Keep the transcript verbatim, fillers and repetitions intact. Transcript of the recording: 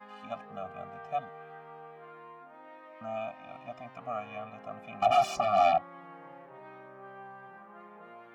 helt nödvändigt heller. Nej, jag tänkte bara ge en liten fingerläsning här.